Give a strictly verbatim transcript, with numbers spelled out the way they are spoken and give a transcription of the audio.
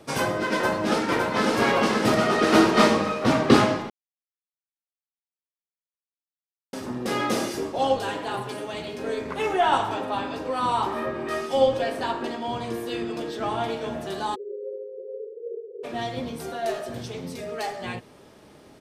All lined up in the waiting room, here we are for a photograph. All dressed up in a morning suit and we're trying not to laugh. Man in his spurs on a trip to Gretna.